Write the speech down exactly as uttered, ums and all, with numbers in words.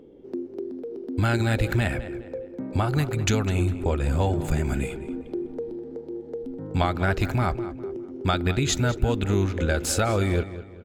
Magnetic Map. Magnetic journey for the whole family. Magnetic Map. Magnetyczna podróż dla całej